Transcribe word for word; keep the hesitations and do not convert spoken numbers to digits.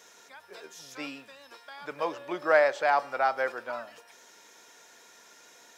the, the most bluegrass album that I've ever done.